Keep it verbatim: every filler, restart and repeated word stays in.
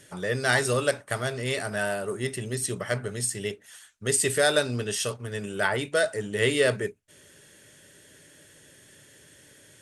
لان عايز اقول لك كمان ايه، انا رؤيتي لميسي وبحب ميسي ليه. ميسي فعلا من الش... من اللعيبه اللي هي